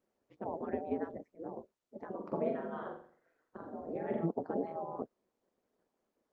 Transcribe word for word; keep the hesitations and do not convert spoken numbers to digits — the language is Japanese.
人も丸見えなんですけど、うちあの扉があのいろいろお金を